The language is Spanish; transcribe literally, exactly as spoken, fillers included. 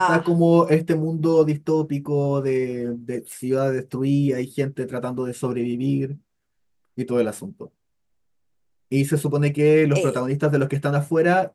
Está Ah, como este mundo distópico de, de ciudad destruida y gente tratando de sobrevivir y todo el asunto. Y se supone que los eh, protagonistas de los que están afuera